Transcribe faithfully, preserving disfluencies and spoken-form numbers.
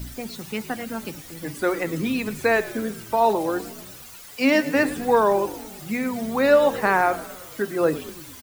で処刑されるわけですよ。And so, and he even said to his followers, "In this world, you will have tribulation."